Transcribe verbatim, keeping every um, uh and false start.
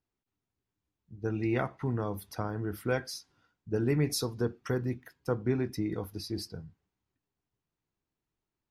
The Lyapunov time reflects the limits of the predictability of the system.